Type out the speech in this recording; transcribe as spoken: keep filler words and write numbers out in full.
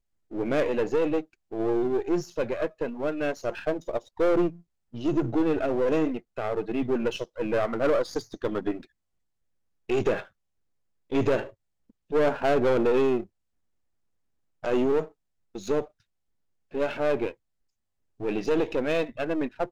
وما الى ذلك. واذ فجاه وانا سرحان في افكاري يجي الجون الاولاني بتاع رودريجو اللي شط... اللي عملها له اسيست كامافينجا. ايه ده ايه ده فيها حاجه ولا ايه؟ ايوه بالظبط فيها حاجه. ولذلك كمان انا من حتى